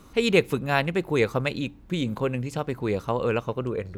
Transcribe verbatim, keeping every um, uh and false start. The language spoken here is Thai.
ให้เด็กฝึกงานนี่ไปคุยกับเขาไหมอีกผู้หญิงคนหนึ่งที่ชอบไปคุยกับเขาเออแล้วเขาก็ดูเอ็นดู